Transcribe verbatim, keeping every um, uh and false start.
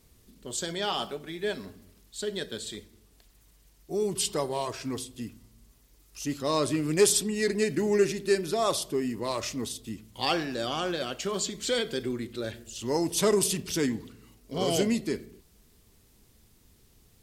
To jsem já, dobrý den. Sedněte si. Úcta vášnosti. Přicházím v nesmírně důležitém zástoji vášnosti. Ale, ale, a čeho si přejete, Doolittle? Svou dceru si přeju. Oh. Rozumíte?